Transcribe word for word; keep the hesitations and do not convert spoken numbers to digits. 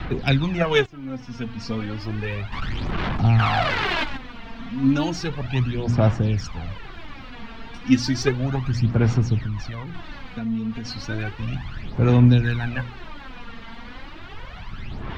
Algún día voy a hacer uno de estos episodios donde uh, no sé por qué Dios hace esto. Y estoy seguro que si prestas atención, también te sucede a ti. Pero donde de la nada